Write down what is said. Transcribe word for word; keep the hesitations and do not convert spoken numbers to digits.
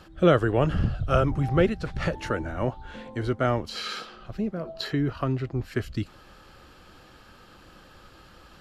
Hello everyone, um, we've made it to Petra now. It was about, I think about two hundred fifty